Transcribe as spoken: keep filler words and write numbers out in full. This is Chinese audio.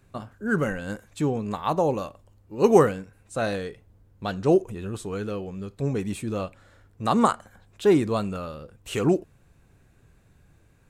啊，日本人就拿到了俄国人在满洲，也就是所谓的我们的东北地区的南满这一段的铁路。